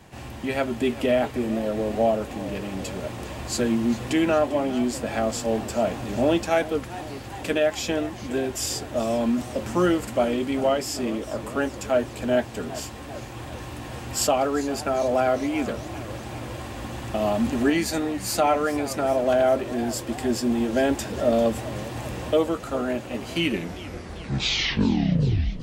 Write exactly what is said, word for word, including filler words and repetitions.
you have a big gap in there where water can get into it. So you do not want to use the household type. The only type of connection that's um, approved by A B Y C are crimp type connectors. Soldering is not allowed either. Um, the reason soldering is not allowed is because in the event of overcurrent and heating,